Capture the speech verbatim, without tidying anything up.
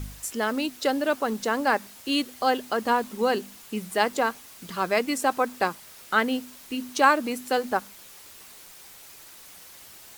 इस्लामी चंद्र पंचांगात ईद अल अधा धुअल हिज्जाच्या धाव्या दिसा पडटा आनी ती चार दीस चलता.